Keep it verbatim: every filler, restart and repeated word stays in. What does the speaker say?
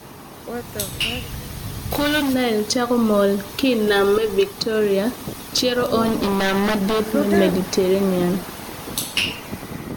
What the fuck? Colonel Chacomol ki nam me Victoria chiro on inam madit me Mediterranean.